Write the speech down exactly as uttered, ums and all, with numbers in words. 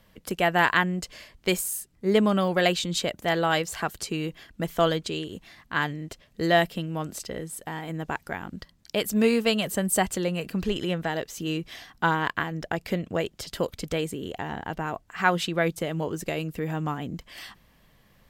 together, and this liminal relationship, their lives have to mythology and lurking monsters uh, in the background. It's moving, it's unsettling, it completely envelops you, uh, and I couldn't wait to talk to Daisy uh, about how she wrote it and what was going through her mind.